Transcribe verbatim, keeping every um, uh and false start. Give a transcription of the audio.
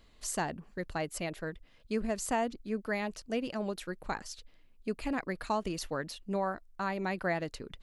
said, replied Sandford. You have said you grant Lady Elmwood's request. You cannot recall these words, nor I my gratitude.